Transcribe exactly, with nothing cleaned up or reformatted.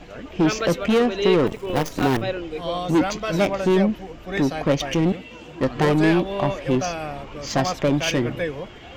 His appeal failed last month, which led him to question the timing of his suspension.